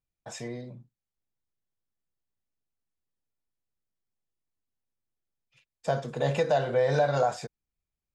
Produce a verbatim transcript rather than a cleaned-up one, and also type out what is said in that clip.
Así, o sea, ¿tú crees que tal vez la relación